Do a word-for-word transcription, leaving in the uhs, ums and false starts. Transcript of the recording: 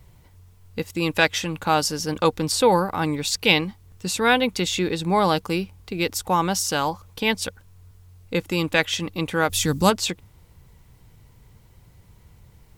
If the infection causes an open sore on your skin, the surrounding tissue is more likely to get squamous cell cancer. If the infection interrupts your blood circulation,